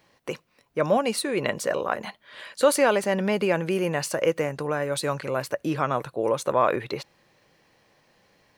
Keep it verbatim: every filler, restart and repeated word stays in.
Ja monisyinen sellainen. Sosiaalisen median vilinässä eteen tulee jos jonkinlaista ihanalta kuulostavaa yhdistelmää.